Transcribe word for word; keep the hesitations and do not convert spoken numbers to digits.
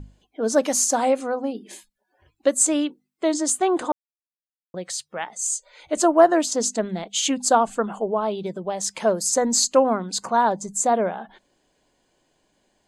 It was like a sigh of relief. But see, there's this thing called Express. It's a weather system that shoots off from Hawaii to the West Coast, sends storms, clouds, et cetera.